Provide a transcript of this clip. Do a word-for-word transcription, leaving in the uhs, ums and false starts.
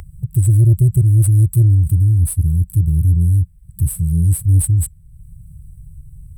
تظاہرات روز آئے تو ممکنہ مشروعات کے بارے میں تشویش محسوس